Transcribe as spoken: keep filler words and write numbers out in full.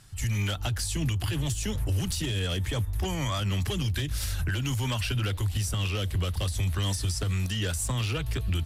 une action de prévention routière. Et puis à point, à n'en point douter, le nouveau marché de la Coquille Saint-Jacques battra son plein ce samedi à Saint-Jacques de